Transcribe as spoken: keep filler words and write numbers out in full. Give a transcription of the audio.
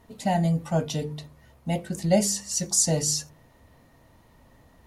The planning project met with less success.